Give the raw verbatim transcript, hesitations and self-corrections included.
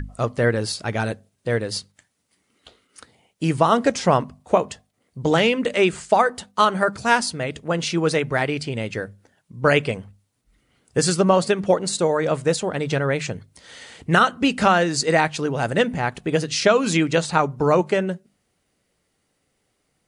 Oh, there it is. I got it. There it is. Ivanka Trump, quote, blamed a fart on her classmate when she was a bratty teenager. Breaking. This is the most important story of this or any generation. Not because it actually will have an impact, because it shows you just how broken